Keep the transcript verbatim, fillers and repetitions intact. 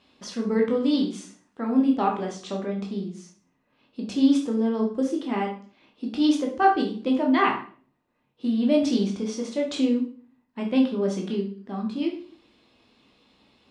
As for Bertolise, for only thoughtless children tease. He teased the little pussycat, he teased the puppy, think of that! He even teased his sister too. I think he was a goop, don't you?